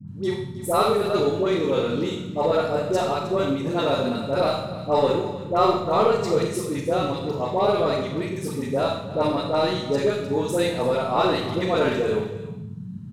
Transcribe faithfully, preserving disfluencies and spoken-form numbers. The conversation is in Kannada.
ಸಾವಿರದ ಒಂಬೈನೂರರಲ್ಲಿ ಅವರ ಅಜ್ಜ ಅಕ್ಬರ್ ನಿಧನರಾದ ನಂತರ, ಅವರು ತಾವು ಕಾಳಜಿ ವಹಿಸುತ್ತಿದ್ದ ಮತ್ತು ಅಪಾರವಾಗಿ ಪ್ರೀತಿಸುತ್ತಿದ್ದ ತಮ್ಮ ತಾಯಿ ಜಗತ್ ಗೋಸೈನ್ ಅವರ ಆರೈಕೆಗೆ ಮರಳಿದರು.